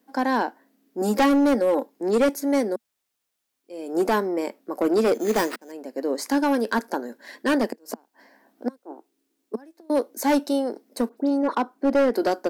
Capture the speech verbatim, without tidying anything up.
からに段目のに列目の、えー、に段目、まあ、これ 2, 2段しかないんだけど、下側にあったのよ。なんだけどさ、なんか割と最近直近のアップデートだった